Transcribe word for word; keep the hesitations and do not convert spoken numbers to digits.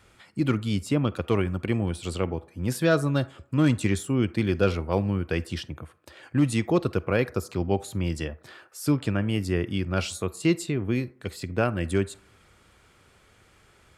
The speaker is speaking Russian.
и другие темы, которые напрямую с разработкой не связаны, но интересуют или даже волнуют айтишников. «Люди и код» — это проект от Skillbox Media. Ссылки на медиа и наши соцсети вы, как всегда, найдете